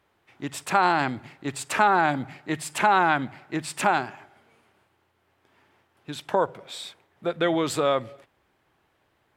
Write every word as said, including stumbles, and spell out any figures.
It's time, it's time, it's time, it's time. His purpose. That there was a